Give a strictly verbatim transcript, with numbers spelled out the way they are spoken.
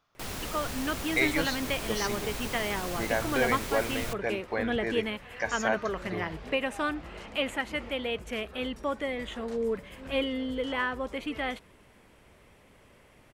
No piensen Ellos, solamente en la botellita de agua, es como lo más fácil porque uno la tiene a mano por lo general, pero son el sachet de leche, el pote del yogur, el, la botellita de